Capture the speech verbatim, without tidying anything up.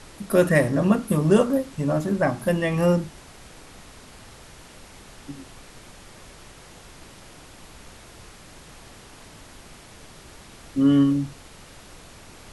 cơ thể nó mất nhiều nước ấy, thì nó sẽ giảm cân nhanh hơn. Ừ.